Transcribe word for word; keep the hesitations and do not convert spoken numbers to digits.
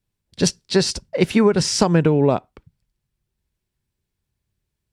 Just, just if you were to sum it all up,